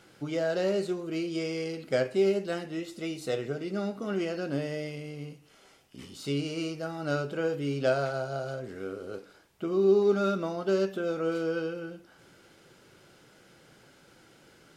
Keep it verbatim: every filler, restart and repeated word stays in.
où il y a les ouvriers, le quartier de l'industrie, c'est le joli nom qu'on lui a donné. Ici, dans notre village, tout le monde est heureux.